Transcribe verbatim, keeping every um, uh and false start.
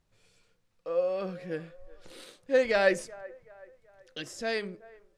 Okay. Hey guys, it's time